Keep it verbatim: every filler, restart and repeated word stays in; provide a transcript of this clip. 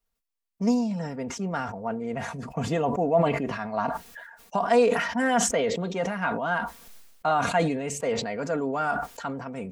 นี่เลยเป็นที่มาของวันนี้นะครับทุกคนที่เราพูดว่ามันคือทางลัดเพราะไอ้ห้าสเตจเมื่อกี้ถ้าหากว่าเอ่อใครอยู่ในสเตจไหนก็จะรู้ว่าทำทำเพลง